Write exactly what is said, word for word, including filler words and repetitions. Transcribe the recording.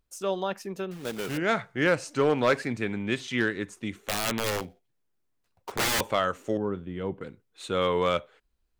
still in Lexington? They moved. Yeah, yeah, still in Lexington. And this year, it's the final qualifier for the Open. So uh,